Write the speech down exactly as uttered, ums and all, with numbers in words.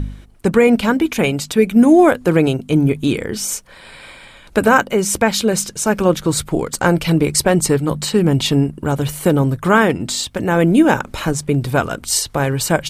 The brain can be trained to ignore the ringing in your ears, but that is specialist psychological support and can be expensive, not to mention rather thin on the ground. But now a new app has been developed by a research